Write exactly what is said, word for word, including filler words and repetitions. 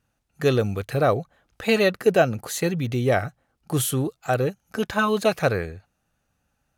गोलोम बोथोराव फेरेद गोदान खुसेर बिदैया गुसु आरो गोथाव जाथारो।